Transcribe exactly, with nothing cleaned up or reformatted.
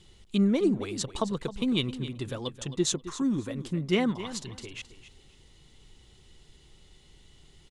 In many ways, a public opinion can be developed to disapprove and condemn ostentation.